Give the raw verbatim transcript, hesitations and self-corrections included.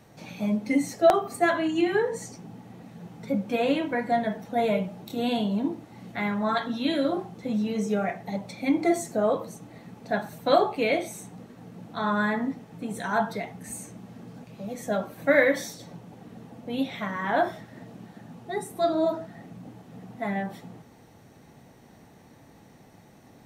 pentoscopes that we used. Today we're going to play a game, and I want you to use your attentoscopes to focus on these objects. Okay, so first we have this little kind of